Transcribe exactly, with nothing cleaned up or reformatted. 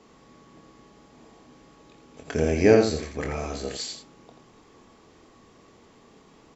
гаязов бразерс